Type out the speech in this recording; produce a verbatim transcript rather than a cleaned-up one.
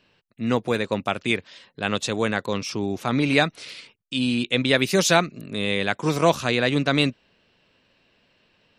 no puede compartir la Nochebuena con su familia. Y en Villaviciosa, eh, la Cruz Roja y el Ayuntamiento